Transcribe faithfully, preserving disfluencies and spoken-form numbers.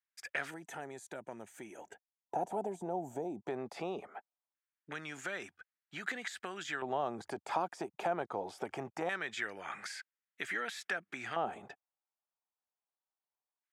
every time you step on the field. That's why there's no vape in team. When you vape, you can expose your lungs to toxic chemicals that can damage your lungs. If you're a step behind,